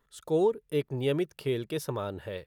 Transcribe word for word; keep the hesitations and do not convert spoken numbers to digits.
Score एक नियमित खेल के समान है।